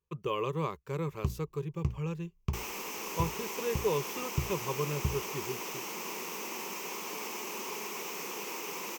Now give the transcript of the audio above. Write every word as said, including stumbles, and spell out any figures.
ଦଳର ଆକାର ହ୍ରାସ କରିବା ଫଳରେ ଅଫିସରେ ଏକ ଅସୁରକ୍ଷା ଭାବନା ସୃଷ୍ଟି ହୋଇଛି।